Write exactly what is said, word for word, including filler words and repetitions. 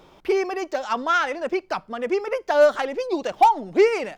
พี่ไม่ได้เจออาม่าเลยตั้งแต่พี่กลับมาเนี่ยพี่ไม่ได้เจอใครเลยพี่อยู่แต่ห้องของพี่เนี่ย